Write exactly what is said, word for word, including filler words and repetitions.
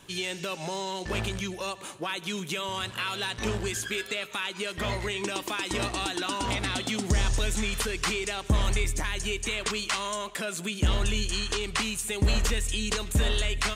In the morning, waking you up while you yawn. All I do is spit that fire, go ring the fire alarm. And all you rappers need to get up on this diet that we on, cause we only eating beats and we just eat them till they come.